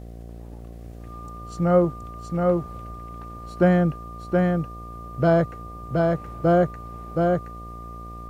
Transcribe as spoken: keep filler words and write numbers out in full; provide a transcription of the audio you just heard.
Snow, snow, stand, stand, back, back, back, back.